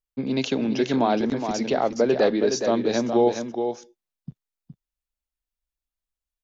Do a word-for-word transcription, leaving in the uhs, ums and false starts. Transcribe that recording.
اینه که اونجا که معلم فیزیک اول دبیرستان بهم گفت